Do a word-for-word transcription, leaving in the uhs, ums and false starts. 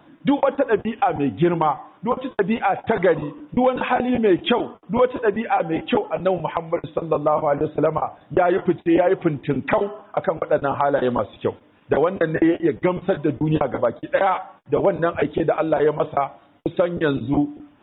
duk wata ɗabi'a mai girma, duk wata ɗabi'a ta gari, duk wani hali mai kyau, duk wata ɗabi'a mai kyau annabi Muhammad sallallahu alaihi wasallama ya yi fice ya yi fintinkau akan waɗannan halaye masu kyau. Da wannan ne ya gamsar da duniya gabaki ɗaya da wannan aike da Allah ya masa. Kusan yanzu